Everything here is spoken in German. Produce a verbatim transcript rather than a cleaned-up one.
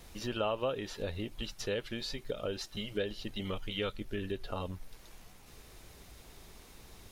Diese Lava ist erheblich zähflüssiger als die, welche die Maria gebildet haben.